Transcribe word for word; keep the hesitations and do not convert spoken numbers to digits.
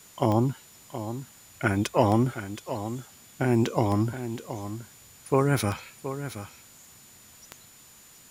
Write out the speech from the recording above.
on, on, and on, and on, and on, and on, forever, forever.